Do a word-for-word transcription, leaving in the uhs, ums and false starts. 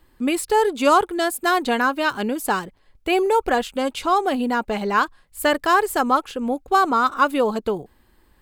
Mister જ્યોર્ગનસના જણાવ્યા અનુસાર, તેમનો પ્રશ્ન છ મહિના પહેલા સરકાર સમક્ષ મૂકવામાં આવ્યો હતો.